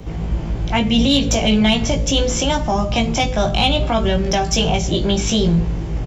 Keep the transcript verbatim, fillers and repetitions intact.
I believe that a united Team Singapore can tackle any problem daunting as it may seem.